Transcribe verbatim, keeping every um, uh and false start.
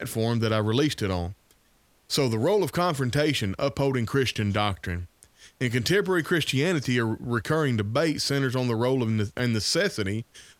platform that I released it on. So the role of confrontation, upholding Christian doctrine. In contemporary Christianity, a recurring debate centers on the role of ne- and necessity